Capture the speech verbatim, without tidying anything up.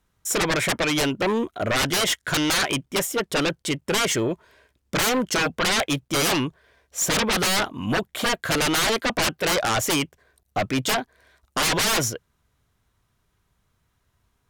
वर्षपर्यन्तं राजेश खन्ना इत्यस्य चलच्चित्रेषु प्रेम चोपड़ा इत्ययं सर्वदा मुख्यखलनायकपात्रे आसीत्, अपि च आवाज़